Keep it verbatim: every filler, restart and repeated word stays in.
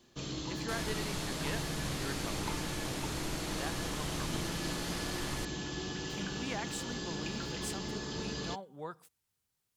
If your identity is your gift, you're a trouble. That will come from you. Can we actually believe that something we don't work for